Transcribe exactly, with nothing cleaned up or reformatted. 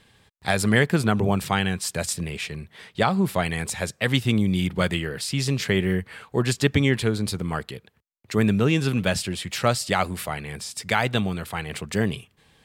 As America's number one finance destination, Yahoo Finance has everything you need, whether you're a seasoned trader or just dipping your toes into the market. Join the millions of investors who trust Yahoo Finance to guide them on their financial journey.